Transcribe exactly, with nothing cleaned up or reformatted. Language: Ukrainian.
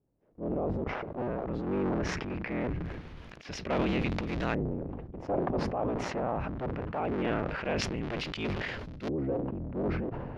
Одразу розуміємо, наскільки ця справа є відповідальною. Церква ставиться до питання хресних батьків дуже і дуже